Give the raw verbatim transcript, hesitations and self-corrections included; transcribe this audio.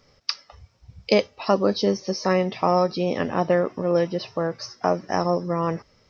It publishes the Scientology and other religious works of L. Ron Hubbard.